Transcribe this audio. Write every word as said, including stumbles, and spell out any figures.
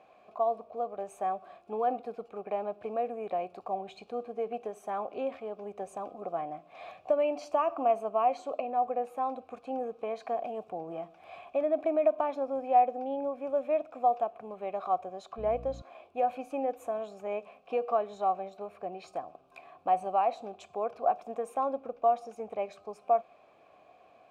de colaboração no âmbito do programa Primeiro Direito com o Instituto de Habitação e Reabilitação Urbana. Também em destaque, mais abaixo, a inauguração do Portinho de Pesca em Apulia. Ainda na primeira página do Diário do Minho, Vila Verde que volta a promover a Rota das Colheitas e a Oficina de São José que acolhe jovens do Afeganistão. Mais abaixo, no desporto, a apresentação de propostas entregues pelo Sport